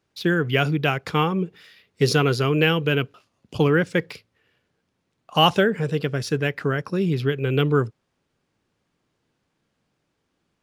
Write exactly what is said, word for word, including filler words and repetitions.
of yahoo dot com, is on his own now, been a prolific author. I think if I said that correctly, he's written a number of